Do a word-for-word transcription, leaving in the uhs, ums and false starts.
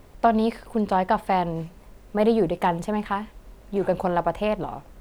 ตอนนี้คุณจอยกับแฟนไม่ได้อยู่ด้วยกันใช่ไหมคะอยู่กันคนละประเทศเหรอ